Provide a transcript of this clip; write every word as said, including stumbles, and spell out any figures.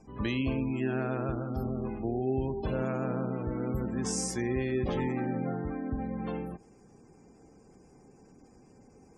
Minha boca de sede